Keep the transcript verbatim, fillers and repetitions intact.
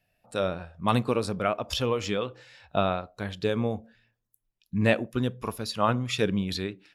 malinko rozebral a přeložil každému neúplně profesionálnímu šermíři